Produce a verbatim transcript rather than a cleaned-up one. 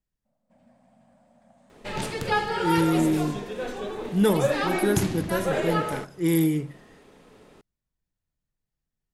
Eh, no, no quiero cincuenta cincuenta. Eh,